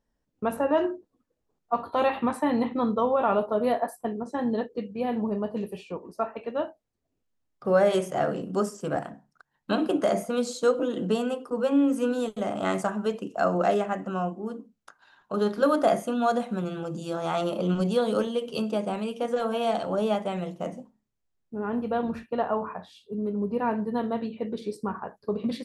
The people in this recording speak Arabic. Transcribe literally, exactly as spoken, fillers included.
مثلا اقترح مثلا ان احنا ندور على طريقة اسهل مثلا نرتب بيها المهمات اللي في الشغل، صح كده؟ كويس قوي. بصي بقى، ممكن تقسمي الشغل بينك وبين زميلة يعني صاحبتك او اي حد موجود، وتطلبوا تقسيم واضح من المدير. يعني المدير يقولك انت هتعملي كذا وهي وهي هتعمل كذا. انا عندي بقى مشكلة اوحش، ان المدير عندنا ما بيحبش يسمع حد، هو بيحبش